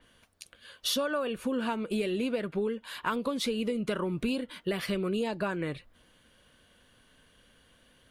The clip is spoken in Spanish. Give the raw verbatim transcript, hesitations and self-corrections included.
Solo el Fulham y el Liverpool han conseguido interrumpir la hegemonía Gunner.